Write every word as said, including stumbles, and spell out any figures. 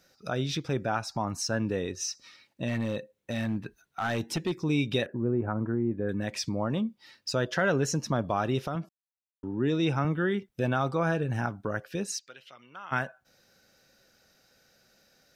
I usually play basketball on Sundays, and it and I typically get really hungry the next morning. So I try to listen to my body. If I'm really hungry, then I'll go ahead and have breakfast. But if I'm not,